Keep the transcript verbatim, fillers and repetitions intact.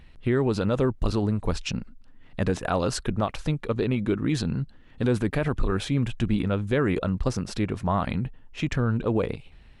Here was another puzzling question, and as Alice could not think of any good reason, and as the caterpillar seemed to be in a very unpleasant state of mind, she turned away.